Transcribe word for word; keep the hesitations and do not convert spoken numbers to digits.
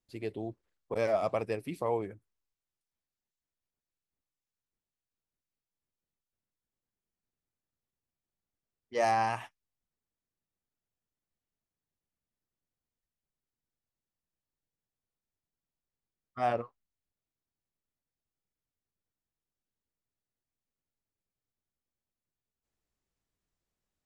Así que tú, pues, aparte del FIFA, obvio. Ya, claro.